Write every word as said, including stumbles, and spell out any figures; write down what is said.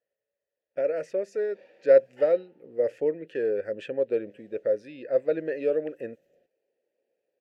بر اساس جدول و فرمی که همیشه ما داریم توی ایده‌پزی، اول معیارمون